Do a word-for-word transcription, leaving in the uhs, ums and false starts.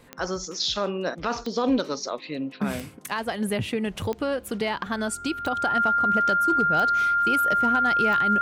Also es ist schon was Besonderes auf jeden Fall. Also eine sehr schöne Truppe, zu der Hannas Stieftochter einfach komplett dazugehört. Sie ist für Hannah eher ein